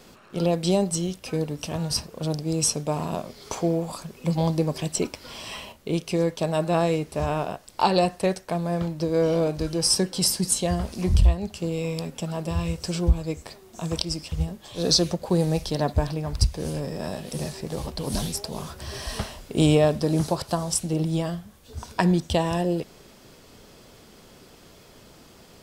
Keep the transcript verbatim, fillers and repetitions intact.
Il a bien dit que l'Ukraine aujourd'hui se bat pour le monde démocratique et que le Canada est à, à la tête quand même de, de, de ceux qui soutiennent l'Ukraine, que le Canada est toujours avec, avec les Ukrainiens. J'ai beaucoup aimé qu'il a parlé un petit peu, euh, il a fait le retour dans l'histoire et euh, de l'importance des liens amicaux.